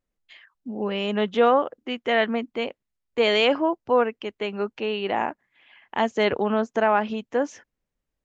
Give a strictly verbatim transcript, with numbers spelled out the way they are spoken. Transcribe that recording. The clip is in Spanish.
Bueno, yo literalmente te dejo porque tengo que ir a, a hacer unos trabajitos,